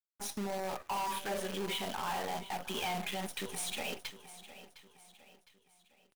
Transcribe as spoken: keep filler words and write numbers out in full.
more off Resolution Island at the entrance to the strait.